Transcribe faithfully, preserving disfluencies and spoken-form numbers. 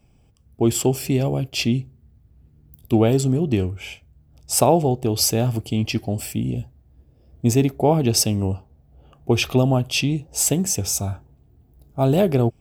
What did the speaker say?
pois sou fiel a ti. Tu és o meu Deus. Salva o teu servo que em ti confia. Misericórdia, Senhor, pois clamo a ti sem cessar. Alegra o